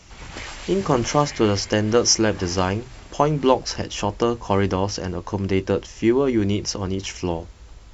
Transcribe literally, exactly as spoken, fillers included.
in contrast to the standard slab design, point blocks had shorter corridors and accommodated fewer units on each floor